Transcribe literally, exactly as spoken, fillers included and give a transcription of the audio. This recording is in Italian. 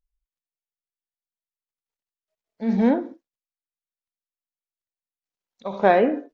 Mhm. Ok.